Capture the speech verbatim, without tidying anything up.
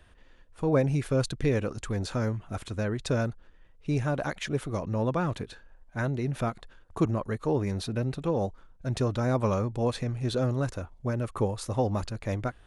For when he first appeared at the twins' home after their return, he had actually forgotten all about it, and in fact could not recall the incident at all until Diavolo brought him his own letter, when of course the whole matter came back.